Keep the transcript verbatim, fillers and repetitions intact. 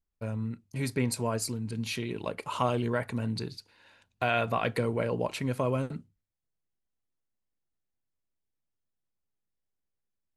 um, who's been to Iceland, and she like highly recommended uh, that I go whale watching if I went.